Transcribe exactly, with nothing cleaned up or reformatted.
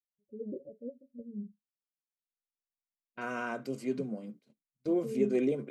Tudo é perfeito pra mim. Ah, duvido muito. Duvido. Ele